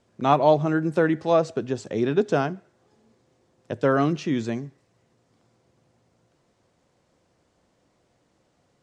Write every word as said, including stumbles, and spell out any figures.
Not all one hundred thirty plus, but just eight at a time, at their own choosing.